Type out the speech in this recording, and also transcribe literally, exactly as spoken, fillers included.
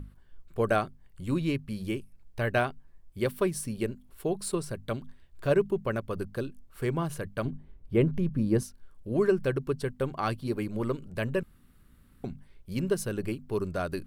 POTA, UAPA, தடா, FICN, POCSO சட்டம், கருப்பு பண பதுக்கல், ஃபெமா சட்டம், என்டிபிஎஸ், ஊழல் தடுப்புச் சட்டம் ஆகியவை மூலம் தண்டனை விதிக்கப்படும் இந்த சலுகை பொருந்தாது.